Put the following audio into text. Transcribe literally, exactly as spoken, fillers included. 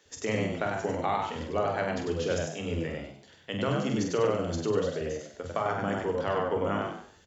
standing platform options without having to adjust anything. And don't get me started on the storage space. The five micro power core mount